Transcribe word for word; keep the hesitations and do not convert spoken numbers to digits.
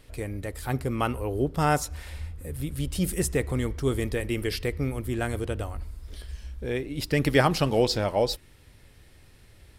Der kranke Mann Europas. Wie, wie tief ist der Konjunkturwinter, in dem wir stecken, und wie lange wird er dauern? Ich denke, wir haben schon große Herausforderungen.